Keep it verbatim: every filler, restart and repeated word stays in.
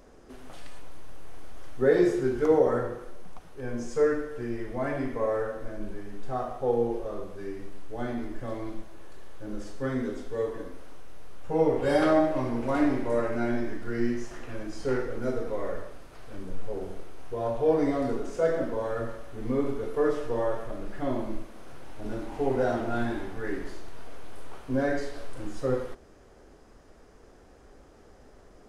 Raise the door, insert the winding bar and the top hole of the winding cone and the spring that's broken. Pull down on the winding bar ninety degrees and insert another bar in the hole. While holding onto the second bar, remove the first bar from the cone and then pull down ninety degrees. Next, insert